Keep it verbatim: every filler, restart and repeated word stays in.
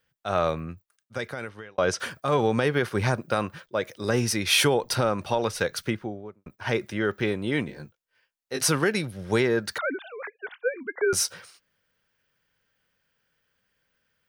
um, they kind of realize, oh, well, maybe if we hadn't done like lazy short-term politics, people wouldn't hate the European Union. It's a really weird kind of thing because